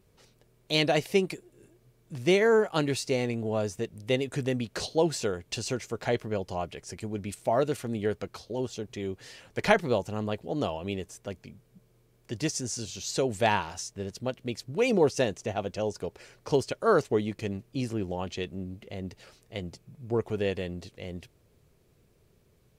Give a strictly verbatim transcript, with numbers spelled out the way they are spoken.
And I think their understanding was that then it could then be closer to search for Kuiper Belt objects. Like it would be farther from the Earth, but closer to the Kuiper Belt. And I'm like, well, no, I mean, it's like the, the distances are so vast that it's much makes way more sense to have a telescope close to Earth where you can easily launch it and, and, and work with it and, and